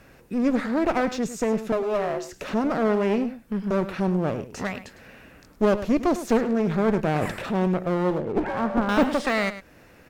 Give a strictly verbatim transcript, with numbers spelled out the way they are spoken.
You've heard arches say for years, come early mm-hmm. or come late. Right. Well, people certainly heard about come early. Uh-huh, sure.